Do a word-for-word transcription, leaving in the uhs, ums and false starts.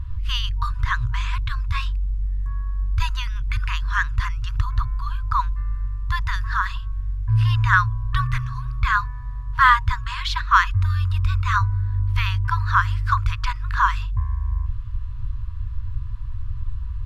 khi ôm thằng bé trong tay. Thế nhưng đến ngày hoàn thành những thủ tục cuối cùng, tôi tự hỏi khi nào, trong tình huống nào, và thằng bé sẽ hỏi tôi như thế nào về câu hỏi không thể tránh khỏi.